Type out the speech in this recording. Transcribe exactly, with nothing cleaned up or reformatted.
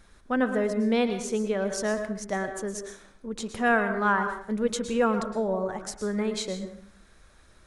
one of those many singular circumstances which occur in life and which are beyond all explanation.